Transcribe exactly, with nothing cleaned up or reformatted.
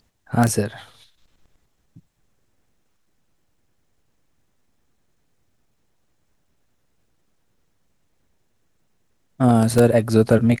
हाँ सर। हाँ sir, exothermic